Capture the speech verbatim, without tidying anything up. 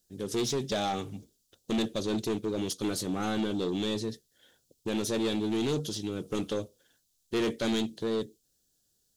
de oficio. Ya con el paso del tiempo, digamos con las semanas, los meses, ya no serían dos minutos, sino de pronto directamente